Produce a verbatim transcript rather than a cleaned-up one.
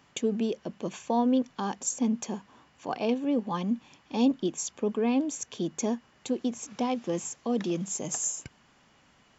to be A performing arts centre for everyone, and its programmes cater to its diverse audiences.